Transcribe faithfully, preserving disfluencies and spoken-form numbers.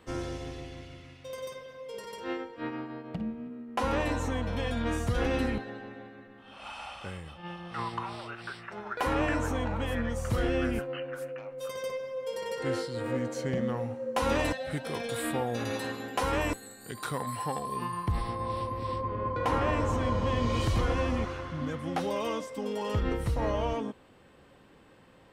This is Vitino. Pick up the phone and come home. Things ain't been the same. Never was the one to fall.